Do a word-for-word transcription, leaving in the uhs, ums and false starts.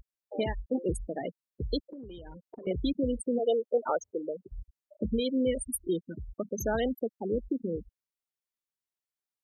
Herr in Österreich. Ich bin Lea, Palliativmedizinerin in Ausbildung. Und neben mir ist Eva, Professorin für Palliativmedizin.